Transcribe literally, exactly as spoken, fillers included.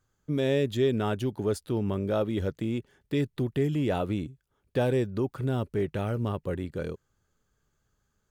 મેં જે નાજુક વસ્તુ મંગાવી હતી તે તૂટેલી આવી ત્યારે દુઃખના પેટાળમાં પડી ગયો.